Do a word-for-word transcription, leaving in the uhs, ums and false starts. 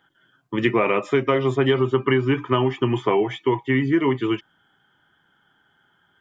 В декларации также содержится призыв к научному сообществу активизировать изучение